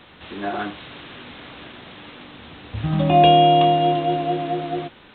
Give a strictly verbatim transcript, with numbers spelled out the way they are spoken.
Tinaan.